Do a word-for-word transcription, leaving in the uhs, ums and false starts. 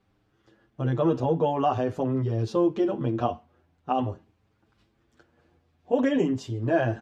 我哋咁嘅禱告啦，係奉耶穌基督名求，阿門。好幾年前咧，